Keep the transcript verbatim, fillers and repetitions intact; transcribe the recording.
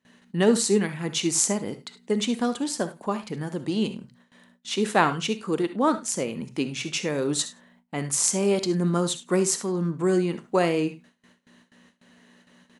No sooner had she said it than she felt herself quite another being. She found she could at once say anything she chose, and say it in the most graceful and brilliant way.